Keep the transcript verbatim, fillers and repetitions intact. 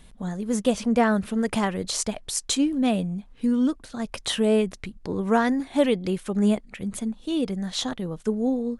While he was getting down from the carriage steps, two men, who looked like tradespeople, ran hurriedly from the entrance and hid in the shadow of the wall.